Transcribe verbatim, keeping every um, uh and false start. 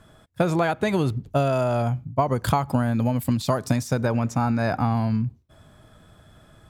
Cause like I think it was uh Barbara Cochran, the woman from Shark Tank, said that one time that um